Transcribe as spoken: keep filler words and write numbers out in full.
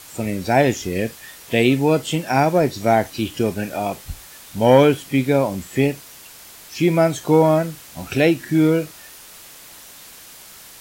van een Seilschiff, der wordt zijn arbeidswerktuigen op, Maulspiegel und Fit, Schiemannskorn und Kleikühl,